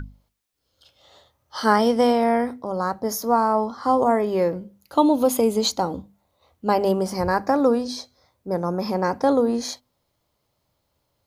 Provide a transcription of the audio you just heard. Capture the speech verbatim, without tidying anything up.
Hi there! Olá pessoal! How are you? Como vocês estão? My name is Renata Luz. Meu nome é Renata Luz.